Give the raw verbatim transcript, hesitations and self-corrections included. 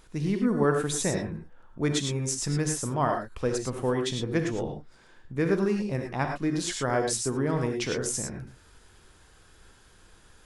The Hebrew word for sin, which means to miss the mark placed before each individual, vividly and aptly describes the real nature of sin.